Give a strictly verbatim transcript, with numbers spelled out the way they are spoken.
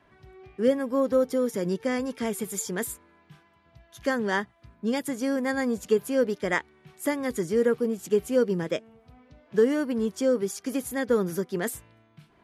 上野合同庁舎にかいに開設します。期間はにがつじゅうしちにち月曜日からさんがつじゅうろくにち月曜日まで、土曜日、日曜日、祝日などを除きます。